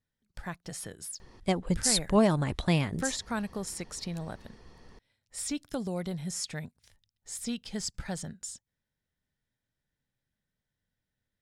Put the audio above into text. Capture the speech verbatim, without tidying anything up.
Practices. That would Prayer. spoil my plans. First Chronicles sixteen eleven. Seek the Lord in his strength. Seek his presence.